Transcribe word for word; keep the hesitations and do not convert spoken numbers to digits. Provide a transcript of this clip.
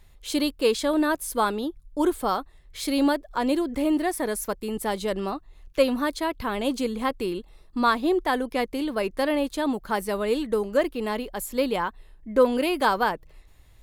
श्री केशवनाथ स्वामी ऊर्फ श्रीमद अनिऋद्धेंद्र सरस्वतींचा जन्म तेव्हाच्या ठाणे जिल्ह्यातील माहीम तालुक्यातील वैतरणेच्या मुखाजवळील डोंगरकिनारी असलेल्या डोंगरे गावात